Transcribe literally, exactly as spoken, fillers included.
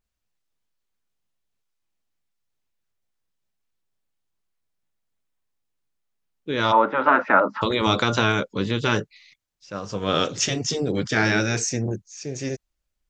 对啊，我就在想成语嘛，刚才我就在想什么"天津无价"呀，在新新新